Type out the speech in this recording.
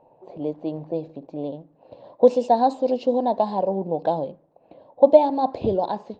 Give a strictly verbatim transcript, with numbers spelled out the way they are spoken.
tsheletseng tse fetileng. Ho hlisa ha Sorutsho hona ka hare ho noka ho beha maphelo a